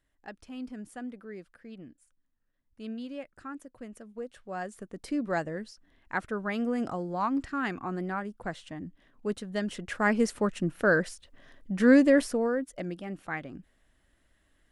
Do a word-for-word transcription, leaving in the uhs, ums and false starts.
obtained him some degree of credence, the immediate consequence of which was that the two brothers, after wrangling a long time on the knotty question, which of them should try his fortune first, drew their swords and began fighting.